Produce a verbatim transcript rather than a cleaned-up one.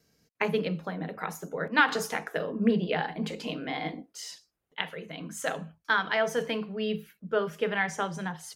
I think employment across the board, not just tech though, media, entertainment, everything. So um, I also think we've both given ourselves enough